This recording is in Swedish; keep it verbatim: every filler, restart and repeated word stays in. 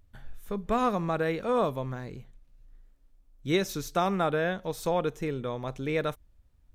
förbarma dig över mig. Jesus stannade och sade till dem att leda